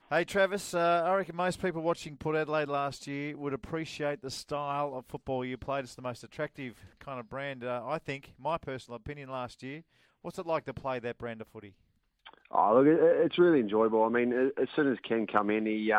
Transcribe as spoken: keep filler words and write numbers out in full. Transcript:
Hey, Travis, uh, I reckon most people watching Port Adelaide last year would appreciate the style of football you played. It's the most attractive kind of brand, uh, I think, my personal opinion last year. What's it like to play that brand of footy? Oh, look, it's really enjoyable. I mean, as soon as Ken come in, he